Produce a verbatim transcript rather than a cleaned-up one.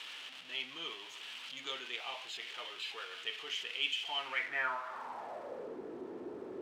they move, you go to the opposite color square. If they push the H pawn right now,